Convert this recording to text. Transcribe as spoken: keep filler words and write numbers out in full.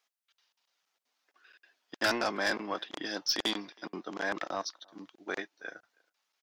The younger man what he had seen, and the man asked him to wait there.